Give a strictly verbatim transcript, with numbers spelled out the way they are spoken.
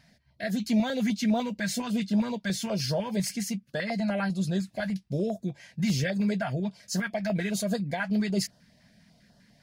É vitimando, vitimando pessoas, vitimando pessoas jovens que se perdem na Laje dos Negros por causa de porco, de jegue no meio da rua. Você vai pra Gameleira, só vê gado no meio da